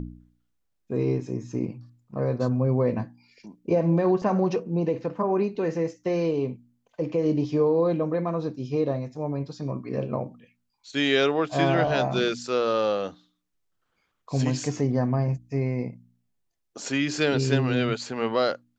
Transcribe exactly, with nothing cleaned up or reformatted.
Sí, sí, sí, la verdad, muy buena. Y a mí me gusta mucho, mi director favorito es este, el que dirigió El hombre de manos de tijera, en este momento se me olvida el nombre. Sí, Edward Scissorhands Ah, es, ah, ¿cómo sí, es que s- se llama este? sí, se, se me, Eh, se me va.